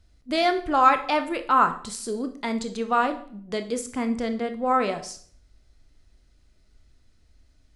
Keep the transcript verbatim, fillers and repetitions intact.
They employed every art to soothe and to divide the discontented warriors.